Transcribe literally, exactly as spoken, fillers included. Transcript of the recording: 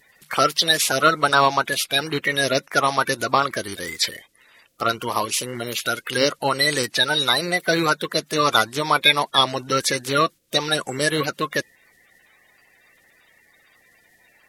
ખર્ચને સરળ બનાવવા માટે સ્ટેમ્પ ડ્યુટીને રદ કરવા માટે દબાણ કરી રહી છે. પરંતુ હાઉસિંગ મિનિસ્ટર ક્લેર ઓનેલે ચેનલ નાઇનને કહ્યું હતું કે તેઓ રાજ્યો માટેનો આ મુદ્દો છે, જેઓ તેમણે ઉમેર્યું હતું કે